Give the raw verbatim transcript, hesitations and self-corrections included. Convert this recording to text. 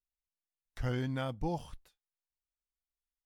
Kölner Bucht.